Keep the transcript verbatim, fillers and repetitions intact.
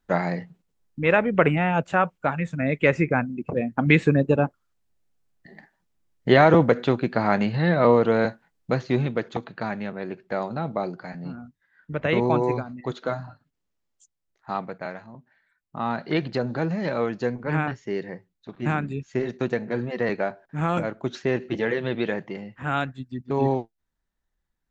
रहा है। मेरा भी बढ़िया है। अच्छा, आप कहानी सुनाइए, कैसी कहानी लिख रहे हैं, हम भी सुने जरा। यार वो बच्चों की कहानी है, और अ, बस यूं ही बच्चों की कहानियां मैं लिखता हूँ ना, बाल कहानी। हाँ, बताइए कौन सी तो कहानी है। कुछ का, हाँ बता रहा हूँ। आ, एक जंगल है और जंगल में हाँ। शेर है। क्योंकि हाँ जी। शेर तो जंगल में रहेगा, हाँ। और कुछ शेर पिंजड़े में भी रहते हैं। हाँ जी जी जी जी। तो